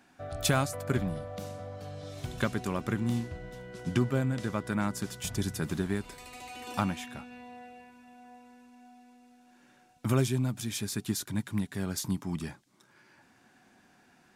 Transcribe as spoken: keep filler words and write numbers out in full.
Část první. Kapitola první. Duben devatenáct set čtyřicet devět. Anežka. V leže na břiše se tiskne k měkké lesní půdě.